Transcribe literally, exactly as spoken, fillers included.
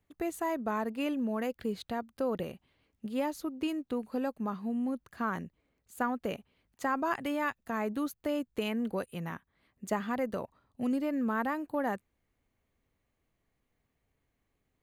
ᱜᱮᱞᱯᱮᱥᱟᱭ ᱵᱟᱨᱜᱮᱞ ᱢᱚᱲᱮ ᱠᱷᱨᱤᱥᱴᱟᱵᱫᱚ ᱨᱮ ᱜᱤᱭᱟᱥᱩᱫᱫᱤᱱ ᱛᱩᱜᱷᱞᱚᱠ ᱢᱟᱦᱢᱩᱫ ᱠᱷᱟᱱ ᱥᱟᱣᱛᱮ ᱪᱟᱵᱟᱜ ᱨᱮᱭᱟᱜ ᱠᱟᱹᱭᱫᱩᱥ ᱛᱮᱭ ᱛᱮᱱ ᱜᱚᱡ ᱮᱱᱟ, ᱡᱟᱦᱟᱸ ᱨᱮᱫᱚ ᱩᱱᱤᱨᱮᱱ ᱢᱟᱨᱟᱝ ᱠᱚᱲᱟ